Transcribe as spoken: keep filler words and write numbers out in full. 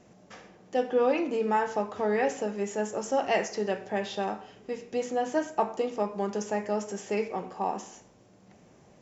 the growing demand for courier services also adds to the pressure with businesses opting for motorcycles to save on cost